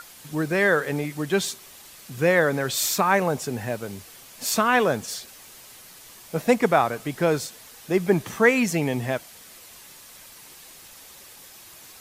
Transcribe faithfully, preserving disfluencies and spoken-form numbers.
we're there and he, we're just there and there's silence in heaven. Silence. Now think about it, because they've been praising in heaven.